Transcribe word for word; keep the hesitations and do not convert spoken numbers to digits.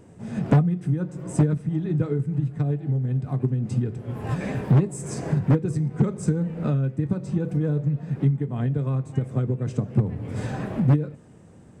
Damit wird sehr viel in der Öffentlichkeit im Moment argumentiert. Jetzt wird es in Kürze äh, debattiert werden im Gemeinderat der Freiburger Stadtbau. Wir